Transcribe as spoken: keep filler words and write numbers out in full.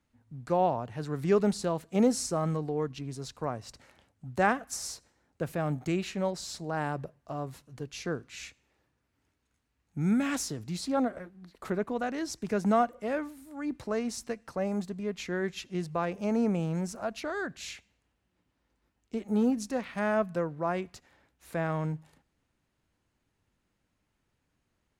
God has revealed himself in his Son, the Lord Jesus Christ. That's the foundational slab of the church. Massive. Do you see how critical that is? Because not every place that claims to be a church is by any means a church. It needs to have the right foundation.